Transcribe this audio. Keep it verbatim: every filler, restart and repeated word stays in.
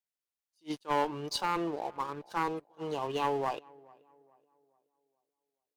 自助午餐和晚餐均有優惠